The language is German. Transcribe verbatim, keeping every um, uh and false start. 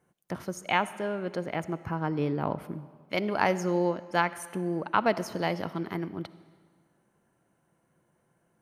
Doch fürs Erste wird das erstmal parallel laufen. Wenn du also sagst, du arbeitest vielleicht auch in einem